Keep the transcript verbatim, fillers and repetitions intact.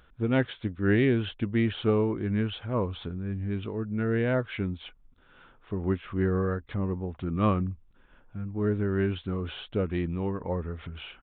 The next degree is to be so in his house and in his ordinary actions, for which we are accountable to none, and where there is no study nor artifice.